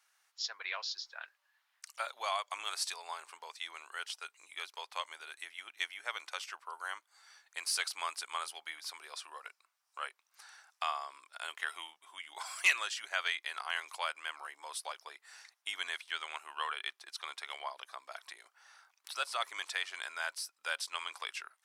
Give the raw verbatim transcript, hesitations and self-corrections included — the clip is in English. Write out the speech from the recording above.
somebody else has done. Uh, well, I'm going to steal a line from both you and Rich that you guys both taught me that if you if you haven't touched your program in six months, it might as well be somebody else who wrote it, right? Um, I don't care who, who you are, unless you have a an ironclad memory, most likely. Even if you're the one who wrote it, it it's going to take a while to come back to you. So that's documentation, and that's that's nomenclature.